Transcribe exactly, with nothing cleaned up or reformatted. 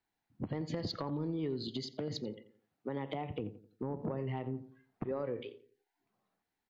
Fencers commonly use displacement when attacking, not while having priority.